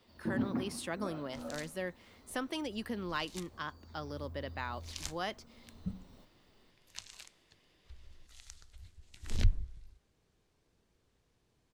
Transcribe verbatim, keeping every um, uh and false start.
currently struggling with? Or is there something that you can lighten up a little bit about? What...